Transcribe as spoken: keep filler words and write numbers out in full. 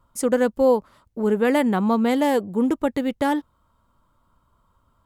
சுடறப்போ ஒருவேள நம்ம மேல குண்டு பட்டுவிட்டால்?